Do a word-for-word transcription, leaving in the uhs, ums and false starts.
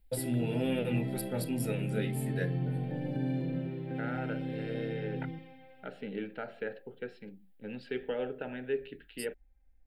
próximo ano, para os próximos anos aí, se der? Cara, é... assim, ele tá certo porque assim, eu não sei qual era o tamanho da equipe que ia